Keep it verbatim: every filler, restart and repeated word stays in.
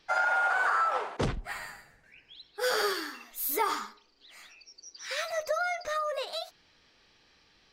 So. Hallo Dohlen, Pauli.